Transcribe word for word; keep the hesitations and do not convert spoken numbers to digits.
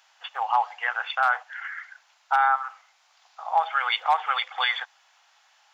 still hold together. So um, I was really, I was really pleased.